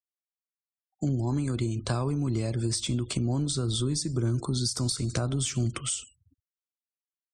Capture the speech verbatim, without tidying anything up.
Um homem oriental e mulher vestindo quimonos azuis e brancos estão sentados juntos.